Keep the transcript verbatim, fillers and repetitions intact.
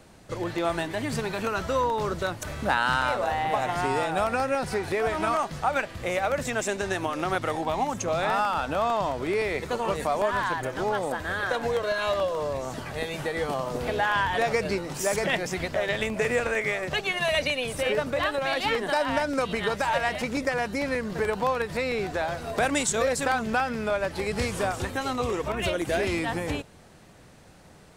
Últimamente. Ayer se me cayó la torta. Nah, bueno. No, no, no, se lleve, no, no, no. no. A ver, eh, a ver si nos entendemos. No me preocupa mucho, ¿eh? Ah, no, viejo, por bien. favor, claro, no se preocupe. No pasa nada. Está muy ordenado en el interior. Claro. La gallina, la gallina, sí que está. En el interior de que... ¿Qué quiere la gallinita? Se están peleando la gallinita. Le están dando picotada. A la chiquita la tienen, pero pobrecita. Permiso. Le están dando a la chiquitita. Le están dando duro. Permiso, Galita. Sí, sí.